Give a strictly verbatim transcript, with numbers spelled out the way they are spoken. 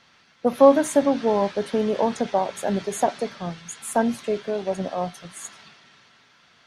Before the civil war between the Autobots and the Decepticons, Sunstreaker was an artist.